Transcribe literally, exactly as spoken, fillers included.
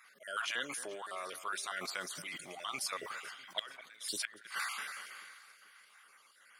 margin for uh, the first time since week one. So our